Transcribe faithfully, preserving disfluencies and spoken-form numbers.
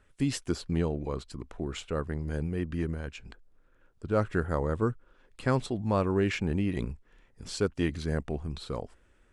feast this meal was to the poor starving men may be imagined. The doctor, however, counseled moderation in eating and set the example himself.